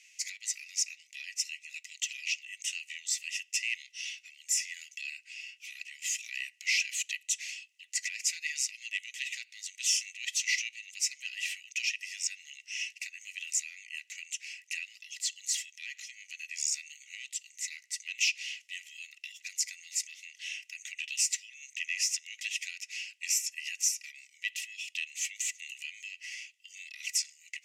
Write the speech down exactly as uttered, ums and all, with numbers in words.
Es gab es alles an Beiträgen, Reportagen, Interviews, welche Themen haben uns hier bei Radio Frei beschäftigt. Und gleichzeitig ist es auch mal die Möglichkeit, mal so ein bisschen durchzustöbern, was haben wir eigentlich für unterschiedliche Sendungen. Ich kann immer wieder sagen, ihr könnt gerne auch zu uns vorbeikommen, wenn ihr diese Sendung hört und sagt, Mensch, wir wollen auch ganz gerne was machen, dann könnt ihr das tun. Die nächste Möglichkeit ist jetzt am Mittwoch, den fünften November um achtzehn Uhr.